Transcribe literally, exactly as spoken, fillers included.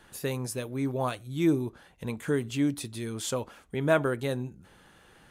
things that we want you and encourage you to do. So remember, again,